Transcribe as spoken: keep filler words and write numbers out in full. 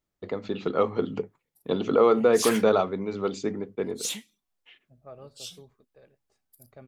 اللي كان فيه في الاول ده، يعني اللي في الاول ده هيكون دلع بالنسبه للسجن التاني ده. خلاص اشوف التالت نكمل.